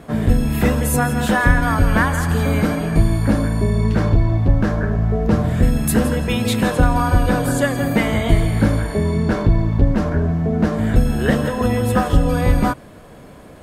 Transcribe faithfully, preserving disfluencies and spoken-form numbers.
Feel the sunshine on my skin. To the beach cause I wanna go surfing. Let the waves wash away my